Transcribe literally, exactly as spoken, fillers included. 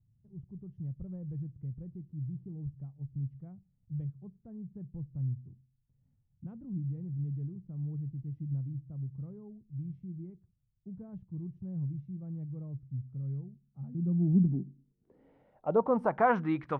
uskutočnia prvé bežecké preteky Vychylovská osmička, beh od stanice po stanicu. Na druhý deň v nedeľu sa môžete tešiť na výstavu krojov, výšiviek, ukážku ručného vyšívania goralských krojov a ľudovú hudbu. A dokonca každý, kto